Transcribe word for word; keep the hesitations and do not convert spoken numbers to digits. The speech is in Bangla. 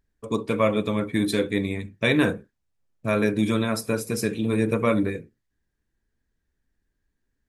করতে পারবে তোমার ফিউচারকে নিয়ে, তাই না? তাহলে দুজনে আস্তে আস্তে সেটেল হয়ে যেতে পারলে